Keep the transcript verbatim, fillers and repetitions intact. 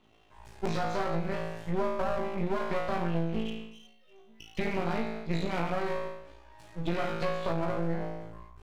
इस अवसर में युवा युवा नेता मिली टीम बनाई जिसमें हमारे जिला अध्यक्ष हमारे